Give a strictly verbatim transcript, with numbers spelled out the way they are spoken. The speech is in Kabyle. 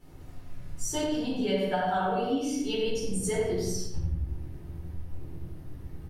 Sakkin i d-yerfa ṛṛay-is, yerra-tt-id sdat-s.